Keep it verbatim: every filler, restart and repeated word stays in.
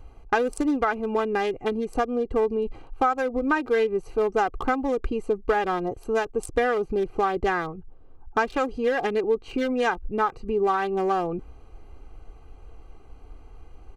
I was sitting by him one night, and he suddenly told me, "Father, when my grave is filled up, crumble a piece of bread on it, so that the sparrows may fly down. I shall hear, and it will cheer me up not to be lying alone."